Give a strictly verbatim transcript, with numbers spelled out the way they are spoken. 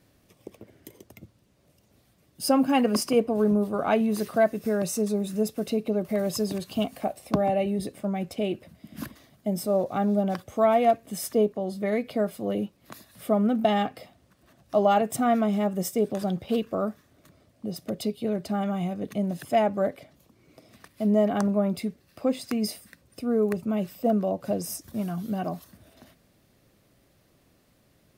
some kind of a staple remover. I use a crappy pair of scissors. This particular pair of scissors can't cut thread. I use it for my tape. And so I'm going to pry up the staples very carefully from the back. A lot of time I have the staples on paper. This particular time I have it in the fabric. And then I'm going to push these through with my thimble because, you know, metal.